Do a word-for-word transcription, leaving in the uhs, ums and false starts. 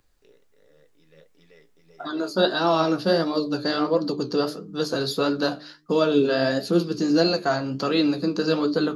الى الى الى انا فا... اه انا فاهم قصدك. أيوة، انا برضو كنت بف- بسأل السؤال ده. هو ال- الفلوس بتنزل لك عن طريق انك انت زي ما قلت لك